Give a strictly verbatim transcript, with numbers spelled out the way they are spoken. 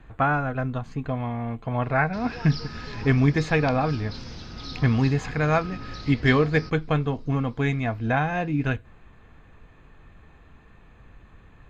hablando así como, como raro. Es muy desagradable. Es muy desagradable. Y peor después cuando uno no puede ni hablar y